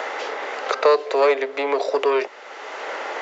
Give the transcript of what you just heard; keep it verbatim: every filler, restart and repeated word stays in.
кто твой любимый художник?